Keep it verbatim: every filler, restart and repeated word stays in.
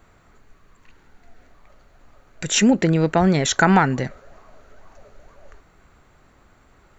почему ты не выполняешь команды